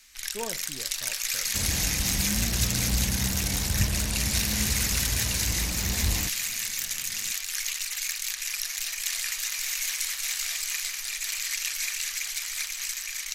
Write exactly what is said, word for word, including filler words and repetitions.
Dorothea felt certain.